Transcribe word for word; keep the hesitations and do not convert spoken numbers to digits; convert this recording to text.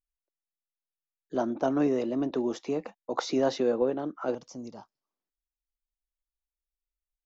Lantanoide elementu guztiek oxidazio egoeran agertzen dira.